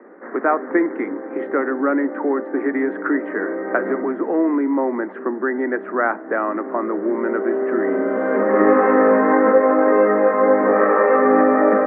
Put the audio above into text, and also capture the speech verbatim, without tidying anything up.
Without thinking, he started running towards the hideous creature, as it was only moments from bringing its wrath down upon the woman of his dreams.